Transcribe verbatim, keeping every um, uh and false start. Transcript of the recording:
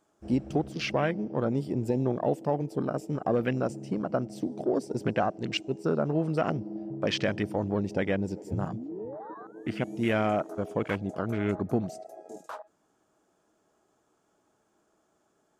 geht totzuschweigen oder nicht in Sendungen auftauchen zu lassen. Aber wenn das Thema dann zu groß ist mit der Abnehmspritze, dann rufen sie an bei Stern T V und wollen dich da gerne sitzen haben. Ich habe die ja erfolgreich in die Branche gebumst.